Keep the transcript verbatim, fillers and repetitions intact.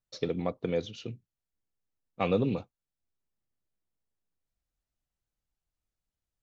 rastgele bir madde mevzusun. Anladın mı?